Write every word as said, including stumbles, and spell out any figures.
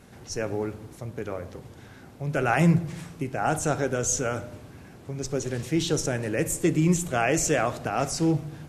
sehr wohl von Bedeutung. Und allein die Tatsache, dass äh, Bundespräsident Fischer seine letzte Dienstreise auch dazu